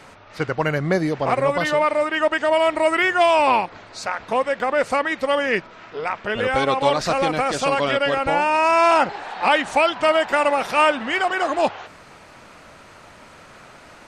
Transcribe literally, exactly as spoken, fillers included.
Se te ponen en medio para va que Rodrigo, no pase. Va Rodrigo, pica balón, Rodrigo. Sacó de cabeza Mitrovic. La pelea Pedro, todas las acciones la tasa, que son la con quiere el cuerpo. Ganar. Hay falta de Carvajal. Mira, mira cómo